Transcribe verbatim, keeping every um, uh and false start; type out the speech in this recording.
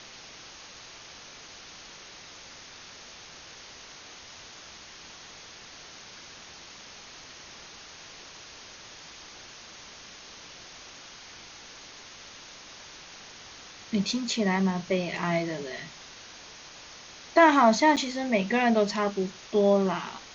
你听起来蛮悲哀的嘞，但好像其实每个人都差不多啦。